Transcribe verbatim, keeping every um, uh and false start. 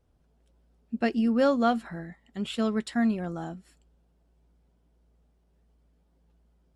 But you will love her, and she'll return your love.